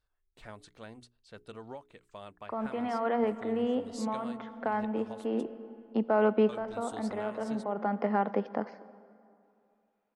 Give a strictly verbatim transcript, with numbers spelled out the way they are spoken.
Contiene obras de Klee, Munch, Kandinsky y Pablo Picasso, entre otros importantes artistas.